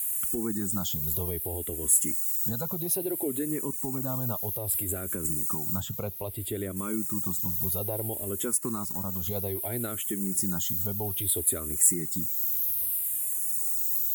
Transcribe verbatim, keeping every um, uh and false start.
Odpovede z našej mzdovej pohotovosti. Viac ako desať rokov denne odpovedáme na otázky zákazníkov. Naši predplatitelia majú túto službu zadarmo, ale často nás o radu žiadajú aj návštevníci našich webov či sociálnych sietí.